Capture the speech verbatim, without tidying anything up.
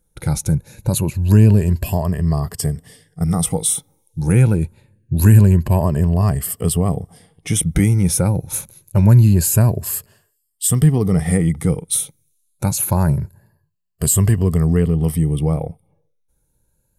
podcasting. That's what's really important in marketing. And that's what's really, really important in life as well. Just being yourself. And when you're yourself, some people are going to hate your guts. That's fine. But some people are going to really love you as well.